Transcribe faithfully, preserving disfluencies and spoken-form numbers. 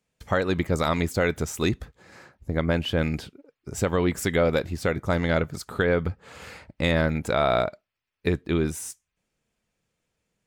partly because Ami started to sleep. I think I mentioned several weeks ago that he started climbing out of his crib, and uh, it, it was